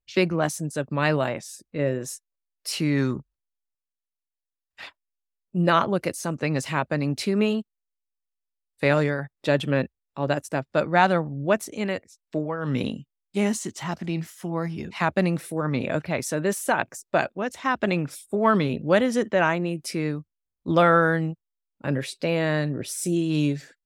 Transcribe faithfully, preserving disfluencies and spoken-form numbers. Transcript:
big lessons of my life is to not look at something as happening to me, failure, judgment, all that stuff, but rather what's in it for me. Yes, it's happening for you. Happening for me. Okay, so this sucks, but what's happening for me? What is it that I need to learn, understand, receive,